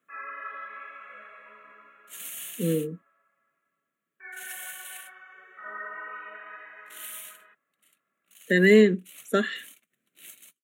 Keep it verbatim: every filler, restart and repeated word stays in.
إمم. تمام، صح.